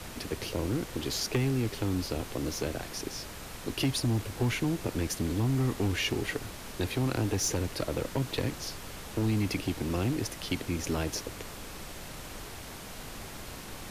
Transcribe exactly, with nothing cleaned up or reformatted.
to the clone, we'll just scale your clones up on the z-axis. What keeps them all proportional but makes them longer or shorter. Now if you want to add this setup to other objects, all you need to keep in mind is to keep these lights up.